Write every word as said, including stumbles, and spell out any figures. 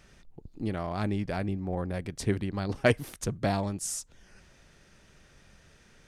you know, I need I need more negativity in my life to balance